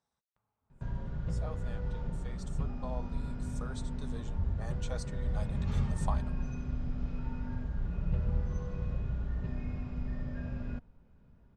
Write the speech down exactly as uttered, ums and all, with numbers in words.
Southampton faced Football League First Division Manchester United in the final.